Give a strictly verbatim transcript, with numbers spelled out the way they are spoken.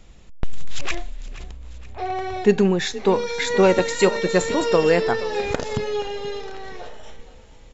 Ты думаешь, что, что это все, кто тебя создал, это?